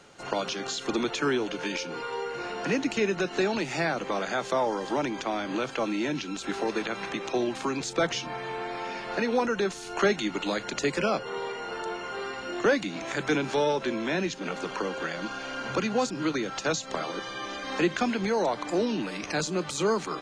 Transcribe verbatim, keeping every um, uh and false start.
projects for the Material Division and indicated that they only had about a half hour of running time left on the engines before they'd have to be pulled for inspection. And he wondered if Craigie would like to take it up. Craigie had been involved in management of the program, but he wasn't really a test pilot, and he'd come to Muroc only as an observer.